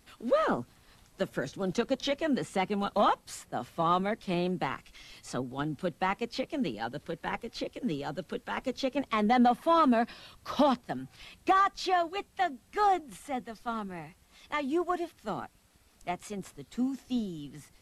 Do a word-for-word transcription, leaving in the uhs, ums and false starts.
Well, the first one took a chicken, the second one... Oops, the farmer came back. So one put back a chicken, the other put back a chicken, the other put back a chicken, and then the farmer caught them. Gotcha with the goods, said the farmer. Now, you would have thought that since the two thieves